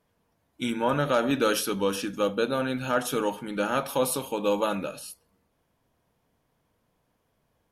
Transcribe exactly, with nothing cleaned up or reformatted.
ایمان قوی داشته باشید و بدانید هر چه رخ می‌دهد خاص خداوند است.